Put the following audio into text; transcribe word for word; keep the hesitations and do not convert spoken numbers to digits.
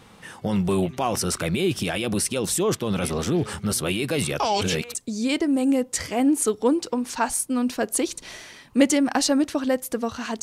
Он бы упал со скамейки, а я бы съел все, что он разложил на своей газете. Jede Menge Trends rund um Fasten und Verzicht. Mit dem Aschermittwoch letzte Woche hat